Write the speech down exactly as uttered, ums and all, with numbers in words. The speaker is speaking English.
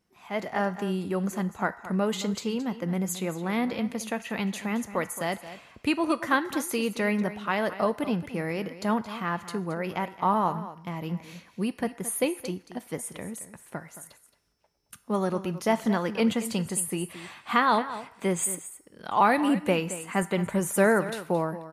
Head of the Yongsan Park promotion team at the Ministry of Land, Infrastructure and Transport said people who come to see during the pilot opening period don't have to worry at all, adding, "We put the safety of visitors first." Well, it'll be definitely interesting to see how this army base has been preserved for